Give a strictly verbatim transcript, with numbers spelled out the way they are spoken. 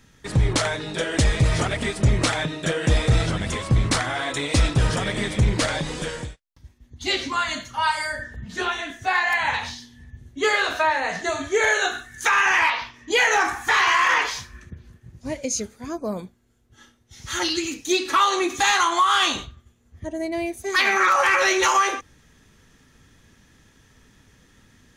Kiss my entire giant fat ass! You're the fat ass! No, you're the fat ass! You're the fat ass! What is your problem? How do you keep calling me fat online? How do they know you're fat? I don't know! How do they know I'm